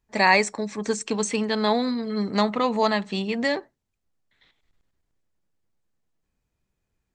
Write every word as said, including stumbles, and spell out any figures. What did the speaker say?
atrás com frutas que você ainda não, não provou na vida.